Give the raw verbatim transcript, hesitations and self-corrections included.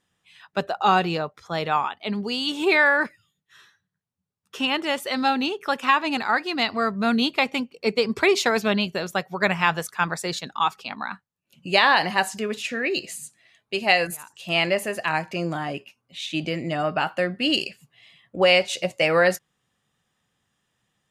but the audio played on. And we hear Candace and Monique like having an argument where Monique, I think, I'm pretty sure it was Monique that was like, we're going to have this conversation off camera. Yeah, and it has to do with Charisse because yeah. Candace is acting like she didn't know about their beef, which if they were as